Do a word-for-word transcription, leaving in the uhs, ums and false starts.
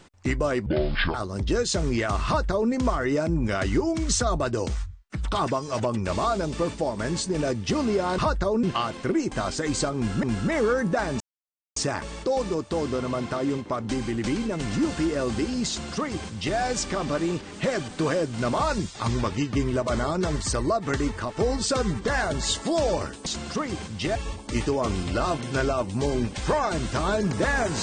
Iba-iba ang Diyos ang ihahataw ni Marian ngayong Sabado. Kabang-abang naman ang performance nila Julian Hataw at Rita sa isang mirror dance. Todo-todo naman tayong pabibili ng U P L D Street Jazz Company. Head-to-head naman ang magiging labanan ng celebrity couple sa dance floor. Street Jazz, ito ang love na love mong primetime dance